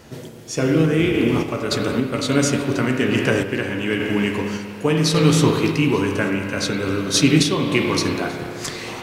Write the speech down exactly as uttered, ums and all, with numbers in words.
Se habló de unas cuatrocientas mil personas justamente en listas de esperas a nivel público. ¿Cuáles son los objetivos de esta administración? ¿De reducir eso en qué porcentaje?